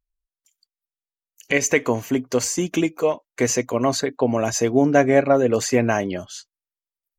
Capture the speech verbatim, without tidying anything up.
Este conflicto cíclico que se conoce como la Segunda Guerra de los Cien Años.